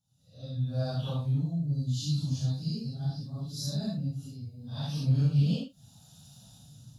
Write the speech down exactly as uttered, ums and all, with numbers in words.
الدبليو والشيت ومش عارف ايه، معاكي برضه رساله ان انت معاكي مليون جنيه